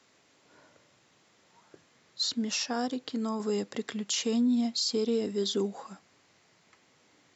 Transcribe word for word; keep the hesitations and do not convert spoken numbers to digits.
смешарики новые приключения серия везуха